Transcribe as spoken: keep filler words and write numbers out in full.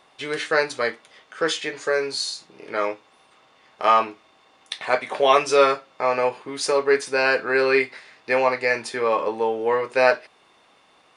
Jewish friends, my Christian friends, you know, um, happy Kwanzaa. I don't know who celebrates that, really. Didn't want to get into a, a little war with that.